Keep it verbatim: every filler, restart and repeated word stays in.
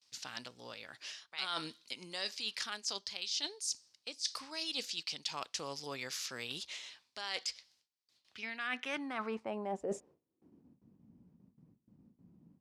find a lawyer. Right. Um, no-fee consultations. It's great if you can talk to a lawyer free, but you're not getting everything necessary.